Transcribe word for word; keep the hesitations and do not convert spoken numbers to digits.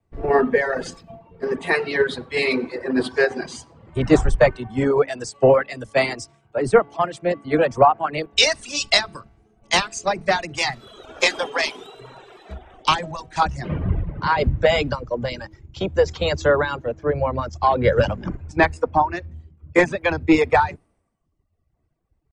more embarrassed in the ten years of being in this business. He disrespected you and the sport and the fans. But is there a punishment that you're going to drop on him? If he ever acts like that again in the ring, I will cut him. I begged Uncle Dana, keep this cancer around for three more months. I'll get rid of him. His next opponent isn't going to be a guy